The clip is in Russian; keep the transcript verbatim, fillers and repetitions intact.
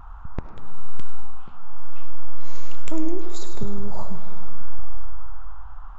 у меня все плохо.